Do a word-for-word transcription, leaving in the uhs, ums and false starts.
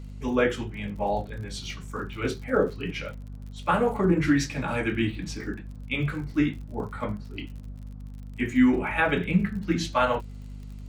the legs will be involved, and this is referred to as paraplegia. Spinal cord injuries can either be considered incomplete or complete. If you have an incomplete spinal